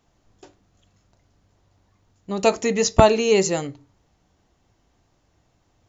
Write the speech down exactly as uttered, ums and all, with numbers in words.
ну так ты бесполезен